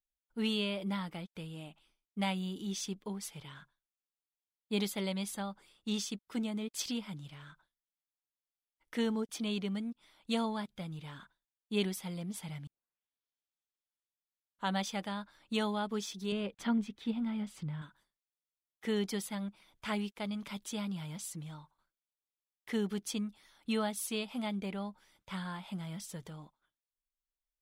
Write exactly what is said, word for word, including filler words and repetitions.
위에 나아갈 때에 나이 이십오 세라. 예루살렘에서 이십구 년을 치리하니라. 그 모친의 이름은 여호앗단이라. 예루살렘 사람이. 아마샤가 여호와 보시기에 정직히 행하였으나 그 조상 다윗과는 같지 아니하였으며 그 부친 요아스의 행한 대로 다 행하였어도